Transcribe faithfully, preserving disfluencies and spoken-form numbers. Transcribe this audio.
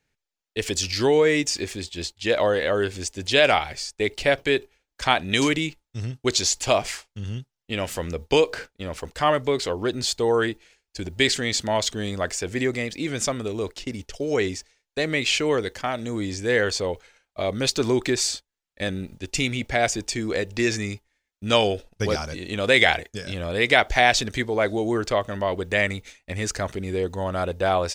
if it's droids, if it's just Je- or or if it's the Jedis, they kept it continuity, mm-hmm. which is tough. Mm-hmm. You know, from the book, you know, from comic books or written story to the big screen, small screen, like I said, video games, even some of the little kiddie toys, they make sure the continuity is there. So uh, Mister Lucas and the team he passed it to at Disney, no, they what, got it. You know, they got it. Yeah. You know, they got passionate people like what we were talking about with Danny and his company there growing out of Dallas.